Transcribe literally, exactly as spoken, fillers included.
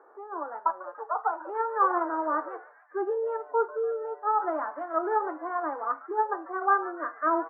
เรื่องเอาอะไรมาวัดก็เคยเรื่องเอาอะไรมาวัดเนี่ยคือยิ่งเงียบพูดยิ่งไม่ชอบเลยอ่ะเรื่องแล้วเรื่องมันแค่อะไรวะเรื่องมันแค่ว่ามึงอ่ะเอา